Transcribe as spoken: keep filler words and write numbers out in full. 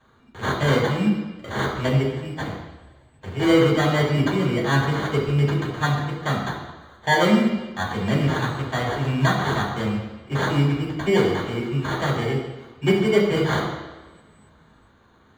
Strategi yang dikritik. Dia ditambah diri akhir definitif bukan Following are the many sacrifices in not to happen if he is still in study, lifted a face